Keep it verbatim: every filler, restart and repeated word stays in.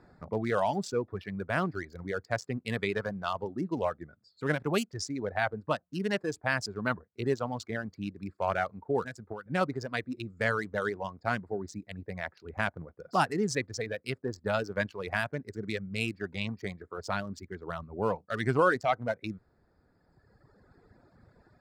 But we are also pushing the boundaries, and we are testing innovative and novel legal arguments. So we're going to have to wait to see what happens. But even if this passes, remember, it is almost guaranteed to be fought out in court. That's important to know because it might be a very, very long time before we see anything actually happen with this. But it is safe to say that if this does eventually happen, it's going to be a major game changer for asylum seekers around the world. Right? Because we're already talking about a